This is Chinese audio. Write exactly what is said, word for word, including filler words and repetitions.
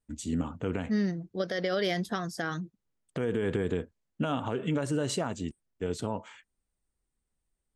击嘛，对不对？嗯，我的榴莲创伤。对对对对，那好，应该是在下集的时候，